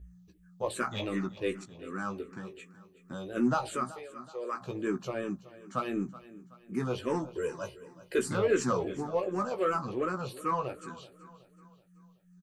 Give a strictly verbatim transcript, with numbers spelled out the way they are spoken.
what's happening on the pitch and around the pitch. And, and that's, I feel that's all I can do, try and try and give us hope, really. Because there is hope. Whatever happens, whatever's thrown at us,